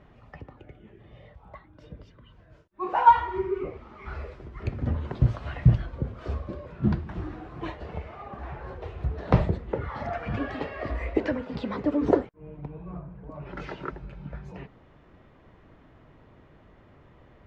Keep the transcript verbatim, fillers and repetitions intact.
Eu também tenho que ir, Marta, vamos ver.